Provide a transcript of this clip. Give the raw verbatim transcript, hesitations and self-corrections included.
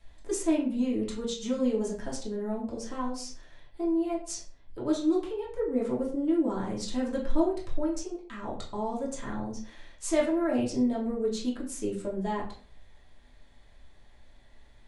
the same view to which Julia was accustomed in her uncle's house, and yet it was looking at the river with new eyes to have the poet pointing out all the towns, seven or eight in number, which he could see from that